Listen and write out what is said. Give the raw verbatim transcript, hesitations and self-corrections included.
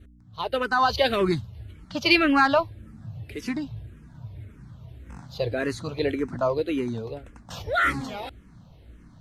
हाँ तो बताओ आज क्या खाओगी? खिचड़ी मंगवा लो। खिचड़ी? सरकारी स्कूल की लड़की फटाओगे तो यही होगा।